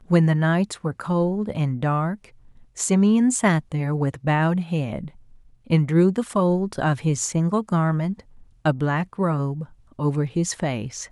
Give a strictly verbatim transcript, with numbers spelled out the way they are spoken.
When the nights were cold and dark, Simeon sat there with bowed head, and drew the folds of his single garment, a black robe, over his face.